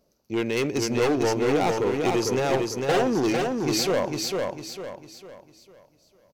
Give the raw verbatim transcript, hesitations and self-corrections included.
Your name is no longer Yaakov. It is now only Yisrael.